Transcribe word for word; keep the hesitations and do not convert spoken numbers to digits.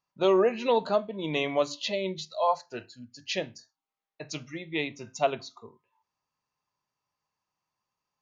The original company name was changed after to Techint, its abbreviated telex code.